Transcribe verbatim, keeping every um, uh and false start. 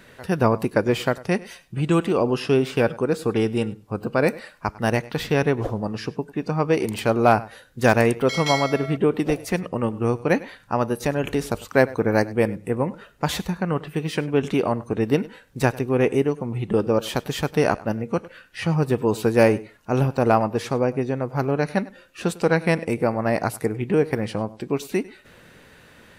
দাওয়াতি কাজের স্বার্থে ভিডিওটি অবশ্যই শেয়ার করে ছড়িয়ে দিন। হতে পারে আপনার একটা শেয়ারে বহু মানুষ উপকৃত হবে ইনশাল্লাহ। যারা এই প্রথম আমাদের ভিডিওটি দেখছেন অনুগ্রহ করে আমাদের চ্যানেলটি সাবস্ক্রাইব করে রাখবেন এবং পাশে থাকা নোটিফিকেশন বেলটি অন করে দিন, যাতে করে এরকম ভিডিও দেওয়ার সাথে সাথে আপনার নিকট সহজে পৌঁছে যায়। আল্লাহ তাআলা আমাদের সবাইকে যেন ভালো রাখেন, সুস্থ রাখেন, এই কামনায় আজকের ভিডিও এখানে সমাপ্তি করছি।